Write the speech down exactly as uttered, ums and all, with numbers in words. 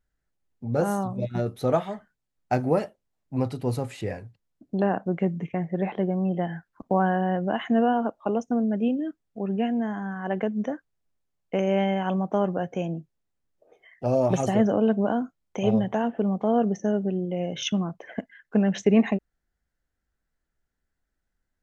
بس اه. بصراحة أجواء ما تتوصفش يعني. لا بجد كانت الرحلة جميلة. وبقى احنا بقى خلصنا من المدينة ورجعنا على جدة، اه على المطار بقى تاني. اه بس حصل. عايزة اقولك بقى تعبنا اه تعب في المطار بسبب ال- الشنط. كنا مشترين حاجات